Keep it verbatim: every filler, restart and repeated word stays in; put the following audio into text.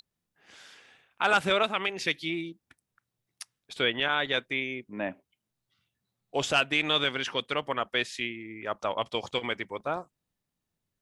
Αλλά θεωρώ θα μείνεις εκεί στο εννιά, γιατί ναι. Ο Σαντίνο δεν βρίσκω τρόπο να πέσει από, τα, από το οκτώ με τίποτα.